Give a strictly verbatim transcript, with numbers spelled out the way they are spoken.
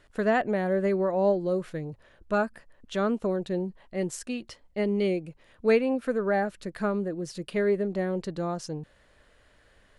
For that matter, they were all loafing, Buck, John Thornton, and Skeet and Nig, waiting for the raft to come that was to carry them down to Dawson.